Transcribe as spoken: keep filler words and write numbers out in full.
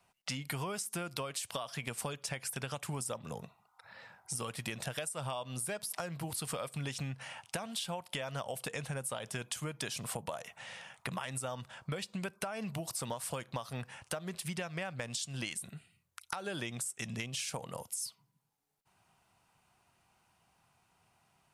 Die größte deutschsprachige Volltext-Literatursammlung. Solltet ihr Interesse haben, selbst ein Buch zu veröffentlichen, dann schaut gerne auf der Internetseite Tradition vorbei. Gemeinsam möchten wir dein Buch zum Erfolg machen, damit wieder mehr Menschen lesen. Alle Links in den Shownotes.